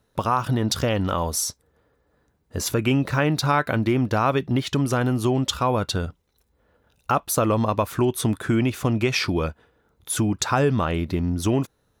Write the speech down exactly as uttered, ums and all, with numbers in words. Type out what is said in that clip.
brachen in Tränen aus. Es verging kein Tag, an dem David nicht um seinen Sohn trauerte. Absalom aber floh zum König von Geschur, zu Talmai, dem Sohn